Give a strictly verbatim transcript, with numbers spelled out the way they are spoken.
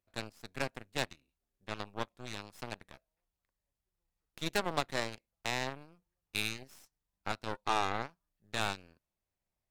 akan segera terjadi dalam waktu yang sangat dekat. Kita memakai am, is, atau are, dan